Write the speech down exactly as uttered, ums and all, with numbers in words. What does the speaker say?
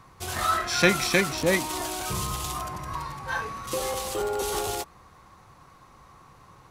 Shake, shake, shake.